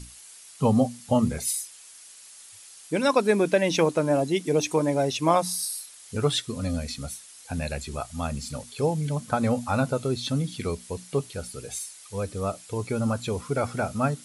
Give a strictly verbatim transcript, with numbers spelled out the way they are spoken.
どうも、ポンです。世の中全部種にしよう種ラジ、よろしくお願いします。よろしくお願いします。種ラジは毎日の興味の種をあなたと一緒に拾うポッドキャストです。お相手は東京の街をふらふらマイ